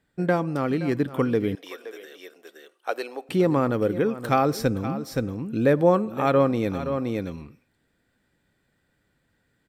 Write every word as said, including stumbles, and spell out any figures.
இரண்டாம் நாளில் எதிர்கொள்ள வேண்டியிருந்தது. அதில் முக்கியமானவர்கள் கால்சனும் லெவோன் ஆரோனியனும்